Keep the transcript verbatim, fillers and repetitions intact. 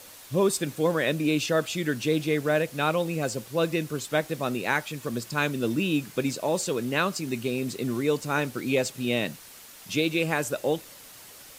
Host and former N B A sharpshooter J J Redick not only has a plugged-in perspective on the action from his time in the league, but he's also announcing the games in real time for E S P N. J J has the ult-